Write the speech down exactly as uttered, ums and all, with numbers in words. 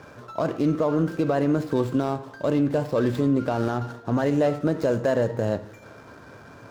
और इन प्रॉब्लम्स के बारे में सोचना और इनका सॉल्यूशन निकालना हमारी लाइफ में चलता रहता है।